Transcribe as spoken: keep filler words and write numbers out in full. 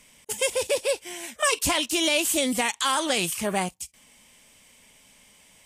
My calculations are always correct.